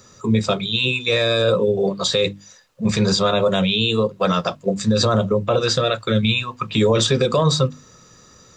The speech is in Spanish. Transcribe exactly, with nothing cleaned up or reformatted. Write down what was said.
con mi familia o no sé, un fin de semana con amigos. Bueno, tampoco un fin de semana, pero un par de semanas con amigos, porque yo igual soy de Conce.